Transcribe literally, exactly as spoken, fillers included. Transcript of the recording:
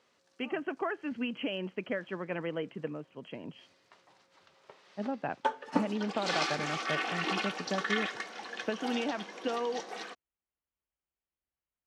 Because, of course, as we change, the character we're going to relate to the most will change. I love that. I hadn't even thought about that enough, but I think that's exactly it. Especially when you have so